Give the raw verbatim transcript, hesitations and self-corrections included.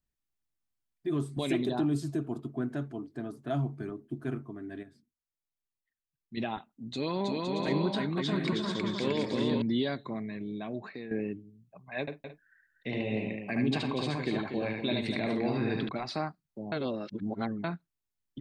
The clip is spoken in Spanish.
Digo, Bueno, sé que tú lo mira, hiciste por tu cuenta por temas de trabajo, pero ¿tú qué recomendarías? mira, yo, hay Yo, muchas hay cosas muchas que, cosas sobre que sobre todo hoy todo en día con el auge del internet, eh, eh, hay hay muchas muchas cosas cosas que las que las podés puedes planificar vos desde tu planificar. casa con tu manera